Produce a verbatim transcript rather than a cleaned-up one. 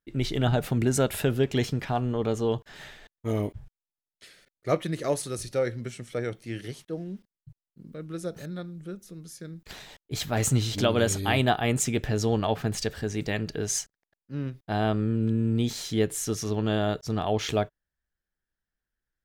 nicht innerhalb von Blizzard verwirklichen kann oder so. Ja. Glaubt ihr nicht auch so, dass sich da ein bisschen vielleicht auch die Richtung bei Blizzard ändern wird, so ein bisschen? Ich weiß nicht, ich glaube, nee. dass eine einzige Person, auch wenn es der Präsident ist, mhm. ähm, nicht jetzt so, so, eine, so eine Ausschlag